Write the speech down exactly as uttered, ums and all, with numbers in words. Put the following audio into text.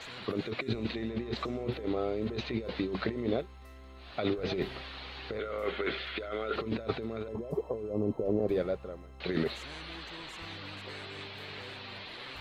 pronto que es un thriller y es como un tema investigativo criminal, algo así. Pero pues ya más contarte más allá, obviamente dañaría la trama del thriller.